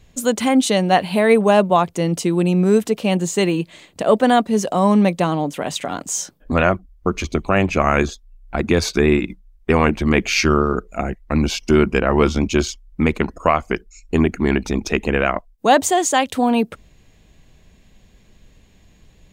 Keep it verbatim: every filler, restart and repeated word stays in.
The tension that Harry Webb walked into when he moved to Kansas City to open up his own McDonald's restaurants. When I purchased a franchise, I guess they, they wanted to make sure I understood that I wasn't just making profit in the community and taking it out. Webb says Act twenty